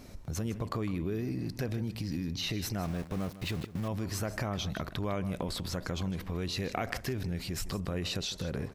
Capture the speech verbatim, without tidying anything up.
zaniepokoiły. Te wyniki dzisiaj znamy. Ponad pięćdziesiąt nowych zakażeń. Aktualnie osób zakażonych w powiecie aktywnych jest sto dwadzieścia cztery.